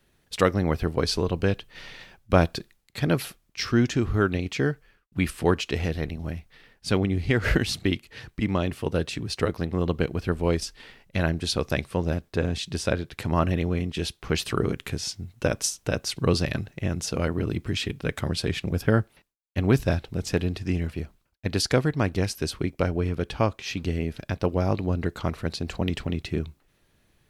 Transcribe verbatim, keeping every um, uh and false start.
struggling with her voice a little bit, but kind of true to her nature, we forged ahead anyway. So when you hear her speak, be mindful that she was struggling a little bit with her voice. And I'm just so thankful that uh, she decided to come on anyway and just push through it, because that's that's Roseanne. And so I really appreciated that conversation with her. And with that, let's head into the interview. I discovered my guest this week by way of a talk she gave at the Wild Wonder Conference in twenty twenty-two.